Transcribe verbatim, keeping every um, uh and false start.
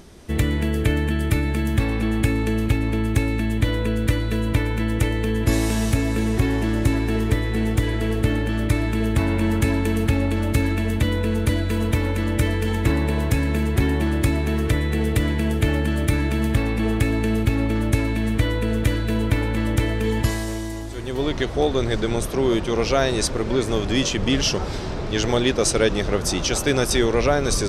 Великі холдинги демонструють урожайність приблизно вдвічі більшу, ніж малі та середні гравці. Частина цієї урожайності